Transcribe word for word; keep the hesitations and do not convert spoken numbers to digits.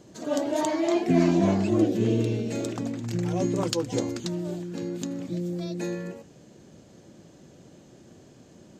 A l'altre dels jocs.